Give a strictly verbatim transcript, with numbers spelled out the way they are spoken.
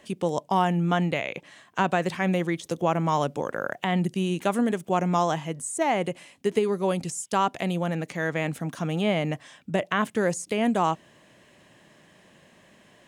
people on Monday uh, by the time they reached the Guatemala border. And the government of Guatemala had said that they were going to stop anyone in the caravan from coming in. But after a standoff,